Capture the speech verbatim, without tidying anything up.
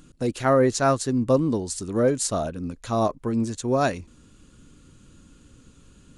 They carry it out in bundles to the roadside and the cart brings it away.